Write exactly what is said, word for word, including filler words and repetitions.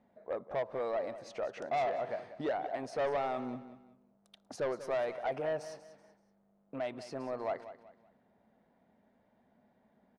proper like infrastructure and oh, shit. Okay. Yeah, and so um, so it's like I guess maybe similar to like